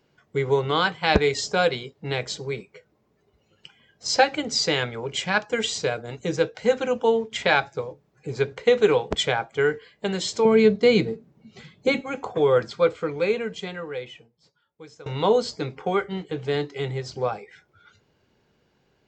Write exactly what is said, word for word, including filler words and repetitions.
We will not have a study next week. Second Samuel chapter seven is a pivotal chapter, is a pivotal chapter in the story of David. It records what for later generations was the most important event in his life.